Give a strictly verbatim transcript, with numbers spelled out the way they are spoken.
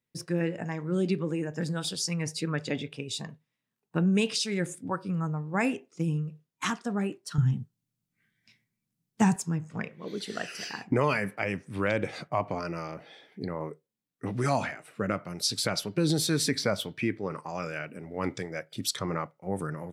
is good. And I really do believe that there's no such thing as too much education, but make sure you're working on the right thing at the right time. That's my point. What would you like to add? No, I've, I've read up on, uh, you know, we all have read up on successful businesses, successful people, and all of that. And one thing that keeps coming up over and over